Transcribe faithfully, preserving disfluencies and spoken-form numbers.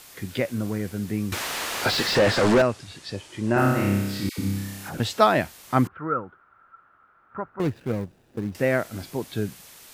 could get in the way of them being a success, a relative success between Nani and Mestalla. I'm thrilled, properly thrilled that he's there, and I spoke to